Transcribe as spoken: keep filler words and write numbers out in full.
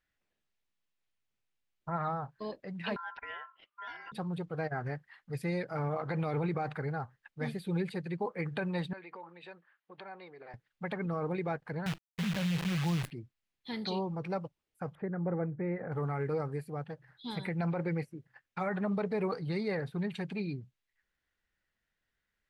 हाँ हाँ। तो एक हाँ, सब मुझे पता याद है। वैसे अ, अगर नॉर्मली बात करें ना, हम्म, वैसे सुनील छेत्री को इंटरनेशनल रिकॉग्निशन उतना नहीं मिला है, बट अगर नॉर्मली बात करें ना इंटरनेशनल गोल्स की, हाँ जी। तो मतलब सबसे नंबर वन पे रोनाल्डो, ऑब्वियस बात है। हाँ, सेकंड नंबर पे मेसी, थर्ड नंबर पे रो- यही है सुनील छेत्री।